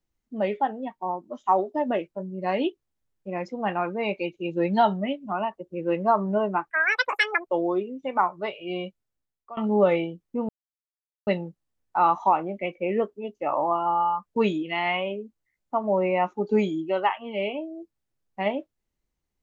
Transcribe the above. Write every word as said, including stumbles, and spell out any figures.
mấy phần nhỉ, có sáu hay bảy phần gì đấy. Thì nói chung là nói về cái thế giới ngầm ấy, nó là cái thế giới ngầm nơi mà tối sẽ bảo vệ con người nhưng mình ờ, khỏi những cái thế lực như kiểu ờ, quỷ này, xong rồi ờ, phù thủy kiểu dạng như thế đấy.